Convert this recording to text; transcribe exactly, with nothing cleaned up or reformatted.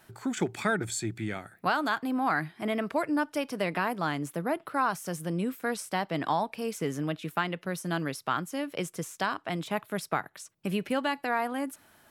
a crucial part of C P R. Well, not anymore. In an important update to their guidelines, the Red Cross says the new first step in all cases in which you find a person unresponsive is to stop and check for sparks. If you peel back their eyelids,